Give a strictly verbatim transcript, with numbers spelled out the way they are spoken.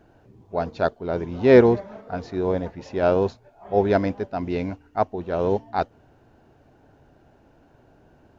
Huanchaco Ladrilleros han sido beneficiados, obviamente también apoyado a